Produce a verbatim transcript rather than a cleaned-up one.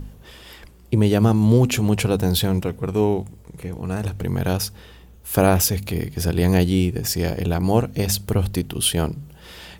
Y me llama mucho, mucho la atención. Recuerdo que una de las primeras frases que, que salían allí decía: el amor es prostitución.